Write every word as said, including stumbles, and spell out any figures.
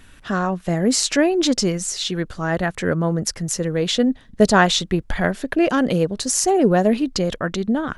"How very strange it is," she replied after a moment's consideration, "that I should be perfectly unable to say whether he did or did not.